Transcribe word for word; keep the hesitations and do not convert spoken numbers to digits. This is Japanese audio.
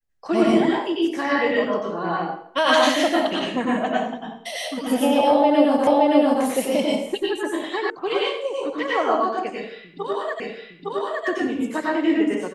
これ何に使えるのとか、すげえ多めの学生。これって答えは分かったけど、どうなって、どうなった時に使われるんですか